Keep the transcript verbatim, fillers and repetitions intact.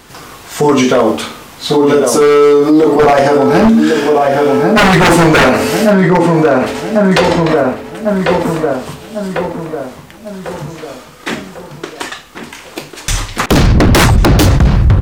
forge it out. So let's uh, look what I have on hand. Look what I have on hand. And we go from there. And we go from there. And we go from there. And we go from there. And we go from there. And we go from there.